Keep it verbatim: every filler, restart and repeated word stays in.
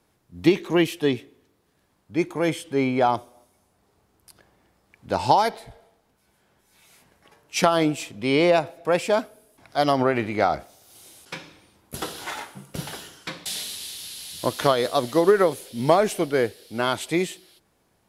decrease the, decrease the, uh, the height, change the air pressure, and I'm ready to go. Okay, I've got rid of most of the nasties.